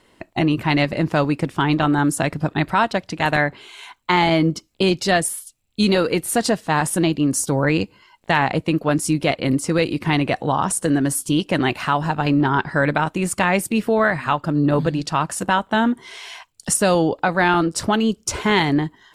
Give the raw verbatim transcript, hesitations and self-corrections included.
any kind of info we could find on them so I could put my project together. And it just, you know, it's such a fascinating story that I think once you get into it, you kind of get lost in the mystique and like, how have I not heard about these guys before? How come nobody mm-hmm. talks about them? So around twenty ten,